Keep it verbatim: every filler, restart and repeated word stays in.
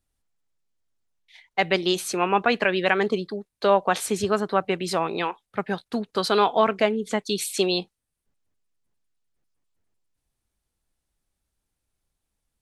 È bellissimo, ma poi trovi veramente di tutto, qualsiasi cosa tu abbia bisogno, proprio tutto, sono organizzatissimi.